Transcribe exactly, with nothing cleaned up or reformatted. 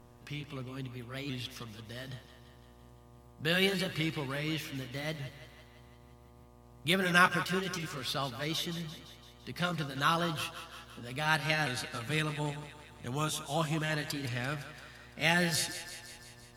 people are going to be raised from the dead. Billions of people raised from the dead, given an opportunity for salvation, to come to the knowledge that God has available and wants all humanity to have, as